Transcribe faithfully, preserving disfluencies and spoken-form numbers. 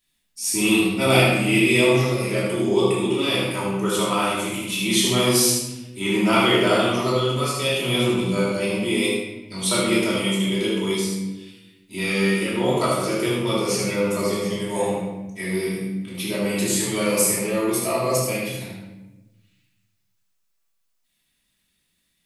Sim, não, não, e ele é um, joga- ele atuou tudo, né? É um personagem fictício, mas ele na verdade é um jogador de basquete mesmo, de- da, da N B A. Eu não sabia também, eu fui ver depois. E é, e é bom, cara. Fazia tempo que o Adam Sandler não fazia um filme bom. Ele, antigamente os filmes do Adam Sandler eu gostava bastante, cara.